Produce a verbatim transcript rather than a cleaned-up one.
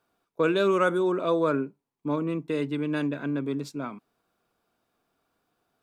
ko lewru rabiul awwal mawninte e jibinande annabi l'islam